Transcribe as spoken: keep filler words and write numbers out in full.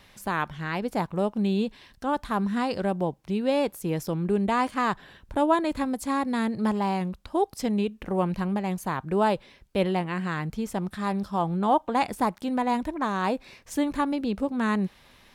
สาบหายไปจากโลกนี้ก็ทำให้ระบบนิเวศเสียสมดุลได้ค่ะเพราะว่าในธรรมชาตินั้นแมลงทุกชนิดรวมทั้งแมลงสาบด้วยเป็นแหล่งอาหารที่สำคัญของนกและสัตว์กินแมลงทั้งหลายซึ่งถ้าไม่มีพวกมัน